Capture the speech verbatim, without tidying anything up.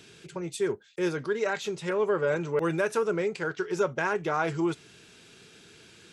twenty-two. It is a gritty action tale of revenge where Neto, the main character, is a bad guy who is